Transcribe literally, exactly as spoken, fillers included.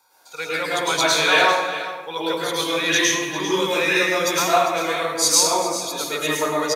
trancamos mais a janela, colocamos o bandeja, o Bruno, a André não estava na melhor condição, isso também foi uma coisa